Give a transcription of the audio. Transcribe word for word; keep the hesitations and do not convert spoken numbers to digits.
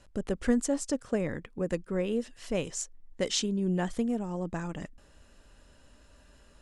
but the princess declared with a grave face that she knew nothing at all about it.